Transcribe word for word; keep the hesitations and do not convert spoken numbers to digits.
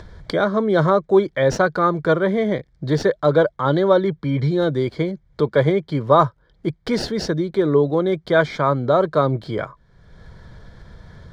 क्या हम यहाँ कोई ऐसा काम कर रहे हैं जिसे अगर आने वाली पीढ़ियाँ देखें तो कहें कि वाह, इक्कीसवीं सदी के लोगों ने क्या शानदार काम किया?